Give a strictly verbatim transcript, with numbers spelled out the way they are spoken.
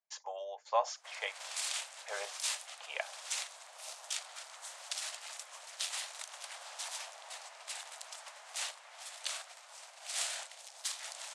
small flask-shaped perithecia.